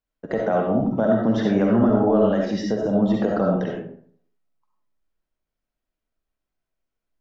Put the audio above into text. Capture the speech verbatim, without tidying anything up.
Aquest àlbum van aconseguir el número u en les llistes de música country.